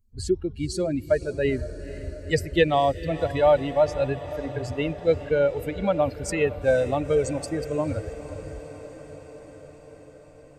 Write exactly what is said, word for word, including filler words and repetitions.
besoek ook hierso en die feit dat hy eerste keer na twintig jaar hier was, dat dit vir die president ook, uh, of vir iemand dan gesê het, uh, landbou is nog steeds belangrik.